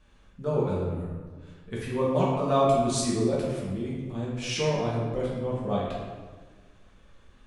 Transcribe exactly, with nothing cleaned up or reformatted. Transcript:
No, Eleanor. If you are not allowed to receive a letter from me, I am sure I had better not write.